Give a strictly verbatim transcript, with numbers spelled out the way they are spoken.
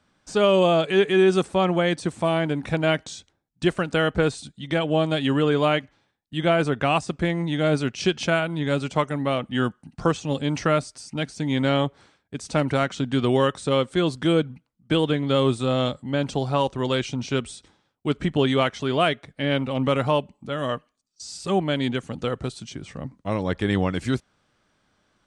So uh, it, it is a fun way to find and connect different therapists. You get one that you really like. You guys are gossiping. You guys are chit-chatting. You guys are talking about your personal interests. Next thing you know, it's time to actually do the work. So it feels good building those uh, mental health relationships with people you actually like. And on BetterHelp, there are so many different therapists to choose from. I don't like anyone. If you're